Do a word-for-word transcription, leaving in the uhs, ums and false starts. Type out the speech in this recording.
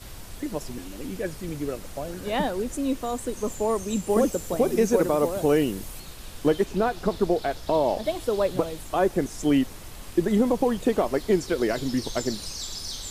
We fall asleep in a minute. You guys have seen me do it on the plane. Yeah, we've seen you fall asleep before we board what, the plane. What is it about a plane? Like, it's not comfortable at all. I think it's the white noise. But I can sleep even before you take off. Like instantly, I can be. I can.